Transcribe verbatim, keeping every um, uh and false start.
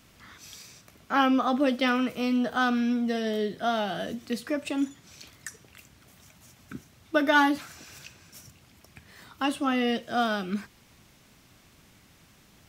Um, I'll put it down in um, the uh, description. But guys, I just want to um,